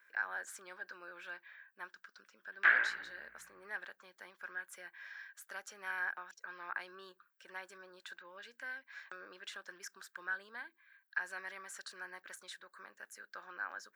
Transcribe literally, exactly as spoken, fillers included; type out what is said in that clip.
ale si neuvedomujú, že nám to potom tým pádom ničí, že vlastne nenávratne je tá informácia stratená. Ono aj my, keď nájdeme niečo dôležité, my väčšinou ten výskum spomalíme a zameriame sa čo na najpresnejšiu dokumentáciu toho nálezu.